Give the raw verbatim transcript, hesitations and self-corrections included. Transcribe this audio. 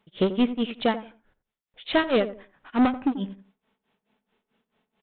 ये ही सीख जाए। शायद हम अपनी